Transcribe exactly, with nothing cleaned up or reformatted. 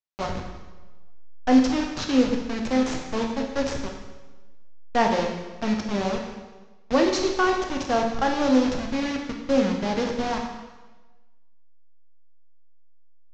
Until she, the princess, broke the crystal. That is, until, when she finds herself unwilling to hear the thing that is that.